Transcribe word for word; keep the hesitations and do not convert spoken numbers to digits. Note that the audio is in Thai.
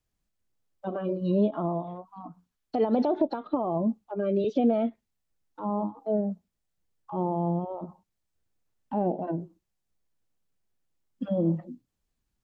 ประมาณนี้อ๋อแต่เราไม่ต้องสต็อกของประมาณนี้ใช่ไหมอ๋อเอออ๋อเออเอออืม